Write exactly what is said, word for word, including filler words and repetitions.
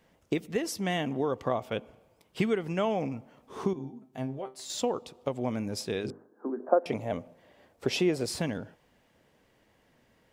If this man were a prophet, he would have known who and what sort of woman this is who is touching him, for she is a sinner."